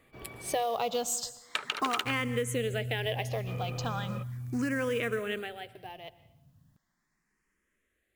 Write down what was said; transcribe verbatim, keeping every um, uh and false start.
So I just, oh, and as soon as I found it, I started like telling literally everyone in my life about it.